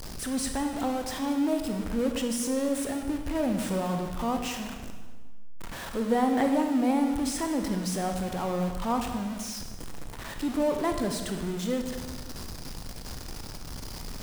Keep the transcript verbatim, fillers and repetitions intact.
So we spent our time making purchases and preparing for our departure. Then a young man presented himself at our apartments. He brought letters to Brigitte.